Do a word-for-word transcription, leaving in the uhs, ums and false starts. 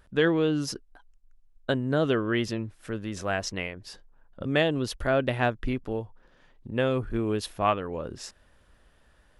There was another reason for these last names. A man was proud to have people know who his father was.